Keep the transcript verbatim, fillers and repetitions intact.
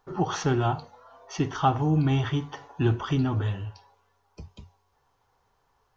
Pour cela, ses travaux méritent le prix Nobel.